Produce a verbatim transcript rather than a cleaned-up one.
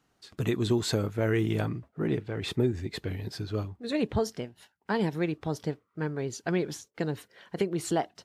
but it was also a very, um, really a very smooth experience as well. It was really positive. I only have really positive memories. I mean, it was kind of, I think we slept